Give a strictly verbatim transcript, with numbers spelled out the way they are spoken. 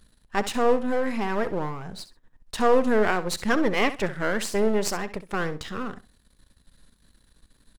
I told her how it was, told her I was coming after her soon as I could find time.